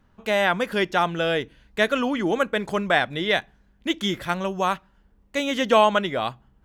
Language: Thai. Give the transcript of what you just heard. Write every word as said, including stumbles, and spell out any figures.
แกไม่เคยจำเลยแกก็รู้อยู่ว่ามันเป็นคนแบบนี้อ่ะนี่กี่ครั้งแล้ววะแกยังจะยอมมันอีกเหรอ